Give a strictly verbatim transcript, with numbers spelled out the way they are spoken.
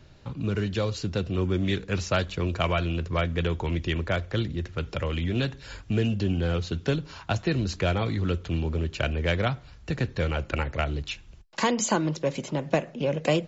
መረጃው ስህተት ነው በሚል እርሳቸውን ከአባልነት ባገደው ኮሚቴ መካከል የተፈጠረው ልዩነት ምንድነው ስትል አስቴር ምስጋናው የሁለቱን ወገኖች አነጋግራ ተከታዩን አጠናቅራለች። ከአንድ ሳምንት በፊት ነበር የወልቃይት